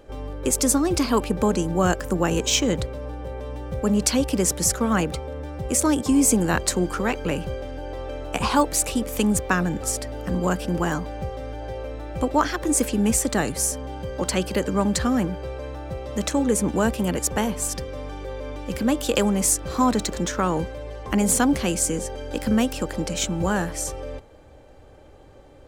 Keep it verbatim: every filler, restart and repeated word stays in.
It's designed to help your body work the way it should. When you take it as prescribed, it's like using that tool correctly. It helps keep things balanced and working well. But what happens if you miss a dose or take it at the wrong time? The tool isn't working at its best. It can make your illness harder to control, and in some cases, it can make your condition worse.